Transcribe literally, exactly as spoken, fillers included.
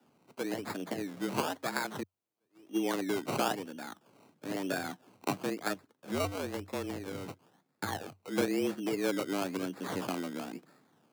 to make some changes. It has to have something you want to be excited about. And uh, I think as whoever the coordinator, uh, there needs to be a little bit more emphasis on the run.